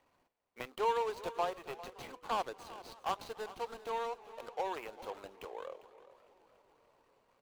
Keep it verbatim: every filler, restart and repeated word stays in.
Mindoro is divided into two provinces, Occidental Mindoro and Oriental Mindoro.